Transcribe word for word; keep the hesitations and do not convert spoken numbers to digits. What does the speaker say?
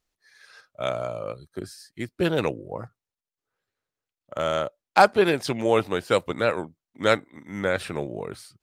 because uh, he's been in a war. Uh, I've been in some wars myself, but not not national wars.